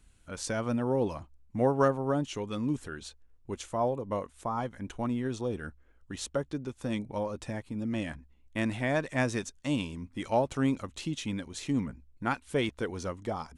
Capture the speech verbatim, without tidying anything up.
a Savonarola, more reverential than Luther's, which followed about five and twenty years later, respected the thing while attacking the man, and had as its aim the altering of teaching that was human, not faith that was of God.